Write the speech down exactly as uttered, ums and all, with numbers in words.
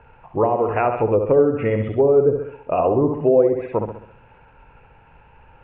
Robert Hassel the third, James Wood, uh, Luke Voigt from